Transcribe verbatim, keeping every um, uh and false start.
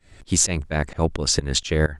He sank back helpless in his chair.